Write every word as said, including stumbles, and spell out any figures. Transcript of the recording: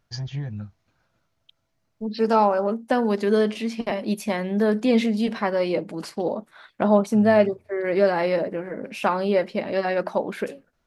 视剧呢？不知道哎，我但我觉得之前以前的电视剧拍的也不错，然后现在就嗯，是越来越就是商业片，越来越口水。